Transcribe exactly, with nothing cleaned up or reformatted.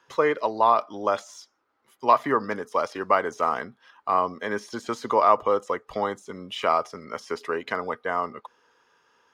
played a lot less, a lot fewer minutes last year by design. Um, and his statistical outputs like points and shots and assist rate kind of went down